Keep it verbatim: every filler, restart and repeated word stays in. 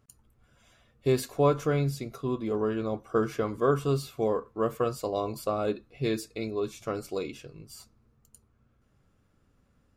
His quatrains include the original Persian verses for reference alongside his English translations.